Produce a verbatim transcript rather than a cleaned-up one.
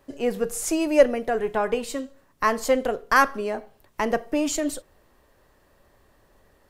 is with severe mental retardation and central apnea, and the patients